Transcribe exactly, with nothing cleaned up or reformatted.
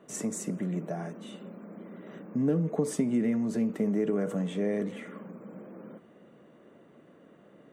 sensibilidade. Não conseguiremos entender o Evangelho